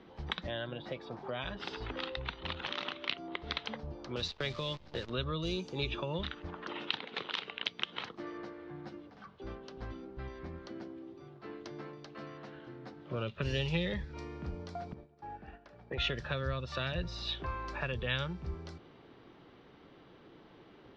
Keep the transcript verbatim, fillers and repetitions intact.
And I'm gonna take some grass. I'm gonna sprinkle it liberally in each hole. I'm gonna put it in here. Make sure to cover all the sides, pat it down.